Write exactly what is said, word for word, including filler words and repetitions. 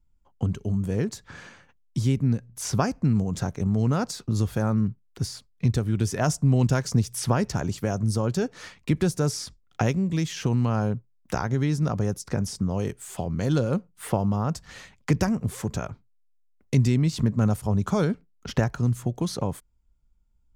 Und Umwelt jeden zweiten Montag im Monat, sofern das Interview des ersten Montags nicht zweiteilig werden sollte, gibt es das eigentlich schon mal dagewesen, aber jetzt ganz neu formelle Format Gedankenfutter, in dem ich mit meiner Frau Nicole stärkeren Fokus auf